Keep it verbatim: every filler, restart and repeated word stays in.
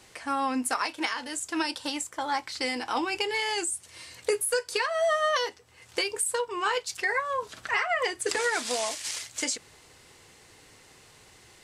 cone so I can add this to my case collection. Oh my goodness, it's so cute. Thanks so much, girl. Ah, it's adorable. Tissue.